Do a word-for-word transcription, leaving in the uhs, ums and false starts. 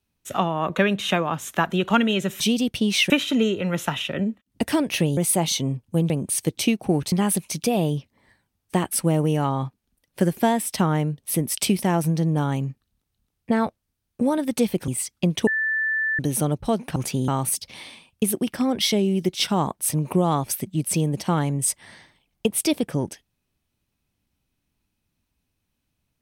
are going to show us that the economy is G D P sh- officially in recession. A country recession when drinks for two quarters. And as of today, that's where we are, for the first time since two thousand nine. Now, one of the difficulties in talking numbers on a podcast is that we can't show you the charts and graphs that you'd see in the Times. It's difficult.